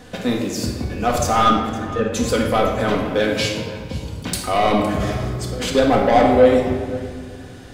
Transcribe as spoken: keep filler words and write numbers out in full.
I think it's enough time to get a two seventy-five pound bench, um, especially at my body weight.